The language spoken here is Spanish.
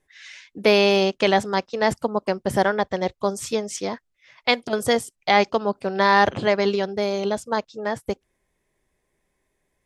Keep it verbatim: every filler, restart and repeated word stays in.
de que las máquinas como que empezaron a tener conciencia. Entonces hay como que una rebelión de las máquinas de